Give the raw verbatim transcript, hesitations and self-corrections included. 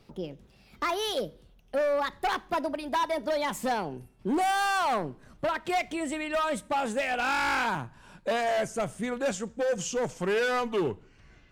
Aqui. Aí, o, a tropa do blindado entrou em ação. Não! Pra que quinze milhões pra zerar essa fila? Deixa o povo sofrendo.